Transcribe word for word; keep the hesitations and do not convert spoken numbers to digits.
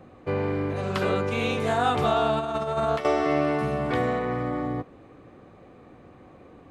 and looking above.